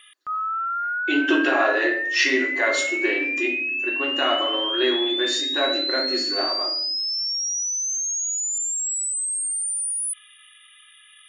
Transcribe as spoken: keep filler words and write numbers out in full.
In totale, circa studenti frequentavano le università di Bratislava.